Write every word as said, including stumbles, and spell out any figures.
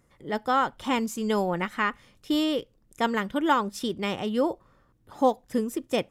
แล้วก็แคนซิโนนะคะที่กำลังทดลองฉีดในอายุหกถึงสิบเจ็ด